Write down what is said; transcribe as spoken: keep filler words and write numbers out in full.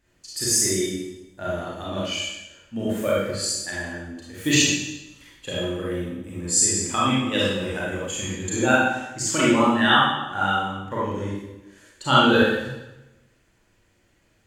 to see uh, a much more focused and efficient Jalen Green in this season coming. He hasn't really had the opportunity to do that. He's twenty-one now, um, probably time to